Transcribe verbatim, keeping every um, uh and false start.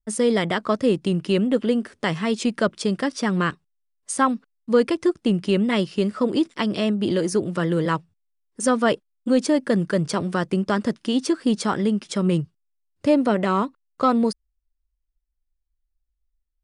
giây là đã có thể tìm kiếm được link tải hay truy cập trên các trang mạng. Song, với cách thức tìm kiếm này khiến không ít anh em bị lợi dụng và lừa lọc. Do vậy, người chơi cần cẩn trọng và tính toán thật kỹ trước khi chọn link cho mình. Thêm vào đó, còn một